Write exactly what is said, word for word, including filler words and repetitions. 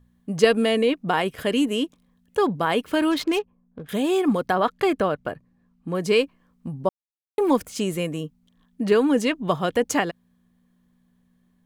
जब मैंने बाइक खरीदी तो बाइक फरोश ने गैर मुतवक्के तौर पर मुझे बहुत सी मुफ्त चीज़ें दीं जो मुझे बहुत अच्छा लगा।